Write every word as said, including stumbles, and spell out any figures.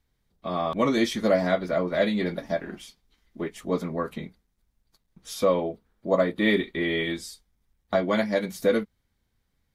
Uh, one of the issues that I have is I was adding it in the headers, which wasn't working. So what I did is I went ahead, instead of